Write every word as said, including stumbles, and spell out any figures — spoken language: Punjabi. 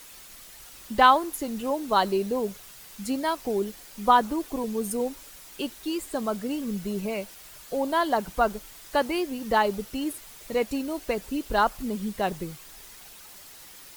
ਡਾਊਨ ਸਿੰਡਰੋਮ ਵਾਲੇ ਲੋਕ, ਜਿਨ੍ਹਾਂ ਕੋਲ ਵਾਧੂ ਕ੍ਰੋਮੋਸੋਮ ਇੱਕੀ ਸਮੱਗਰੀ ਹੁੰਦੀ ਹੈ, ਉਹਨਾਂ ਲਗਭਗ ਕਦੇ ਵੀ ਡਾਇਬਟੀਜ਼ ਰੈਟੀਨੋਪੈਥੀ ਪ੍ਰਾਪਤ ਨਹੀਂ ਕਰਦੇ।